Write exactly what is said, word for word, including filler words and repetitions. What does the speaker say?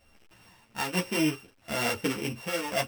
And this is uh, sort of internal